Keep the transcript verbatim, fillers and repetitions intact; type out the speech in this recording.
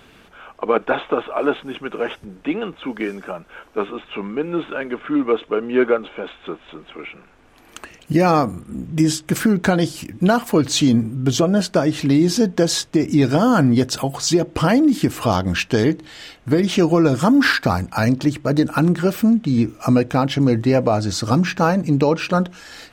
Aber dass das alles nicht mit rechten Dingen zugehen kann, das ist zumindest ein Gefühl, was bei mir ganz fest sitzt inzwischen. Ja, dieses Gefühl kann ich nachvollziehen, besonders da ich lese, dass der Iran jetzt auch sehr peinliche Fragen stellt, welche Rolle Rammstein eigentlich bei den Angriffen, die amerikanische Militärbasis Rammstein in Deutschland,